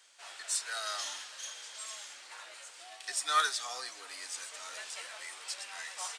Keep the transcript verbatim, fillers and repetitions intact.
It's um, it's not as Hollywoody as I thought it was gonna be, which is nice.